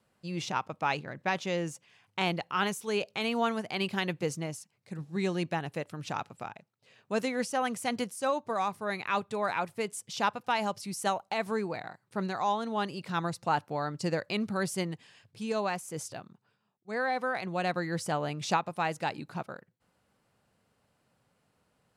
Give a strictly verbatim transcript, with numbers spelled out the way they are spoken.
use Shopify here at Betches. And honestly, anyone with any kind of business could really benefit from Shopify. Whether you're selling scented soap or offering outdoor outfits, Shopify helps you sell everywhere, from their all-in-one e-commerce platform to their in-person P O S system. Wherever and whatever you're selling, Shopify's got you covered.